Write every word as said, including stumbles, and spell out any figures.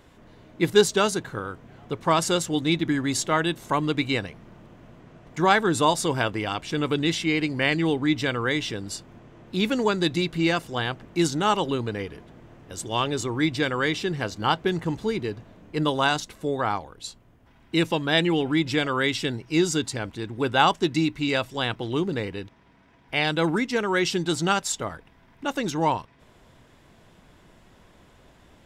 If this does occur, the process will need to be restarted from the beginning. Drivers also have the option of initiating manual regenerations even when the D P F lamp is not illuminated, as long as a regeneration has not been completed in the last four hours. If a manual regeneration is attempted without the D P F lamp illuminated and a regeneration does not start, nothing's wrong.